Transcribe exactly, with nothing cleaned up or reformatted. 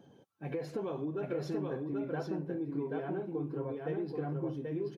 Aquesta beguda presenta activitat antimicrobiana contra bacteris gram positius